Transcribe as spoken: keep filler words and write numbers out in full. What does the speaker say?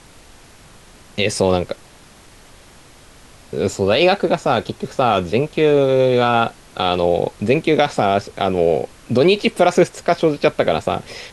え、そう、なんか、そう、大学がさ、結局さ、全休が、あの、全休がさ、あの、土日プラスふつか生じちゃったからさ、